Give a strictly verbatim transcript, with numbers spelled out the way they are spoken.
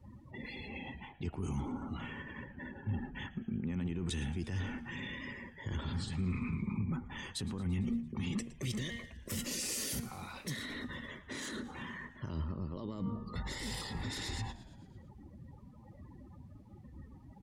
Děkuju. Mně není dobře, víte? Já jsem, jsem poraněný. Víte? A hlava...